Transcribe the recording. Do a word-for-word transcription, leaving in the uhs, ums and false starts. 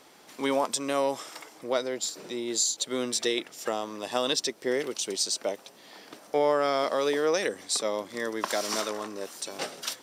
We want to know whether it's these taboons date from the Hellenistic period, which we suspect, or uh, earlier or later. So here we've got another one that uh,